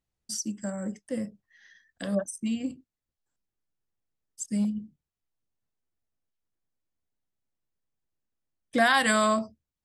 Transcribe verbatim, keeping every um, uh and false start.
música, ¿viste? Algo así, sí. Claro,